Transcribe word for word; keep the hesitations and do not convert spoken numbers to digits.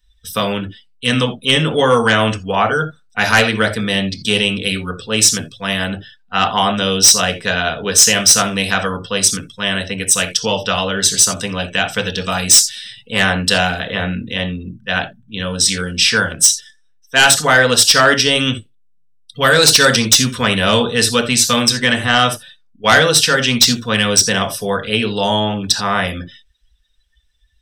phone in the in or around water, I highly recommend getting a replacement plan uh, on those. Like uh, with Samsung, they have a replacement plan. I think it's like twelve dollars or something like that for the device, and uh, and and that you know is your insurance. Fast wireless charging, wireless charging two point oh is what these phones are going to have. Wireless charging two point oh has been out for a long time.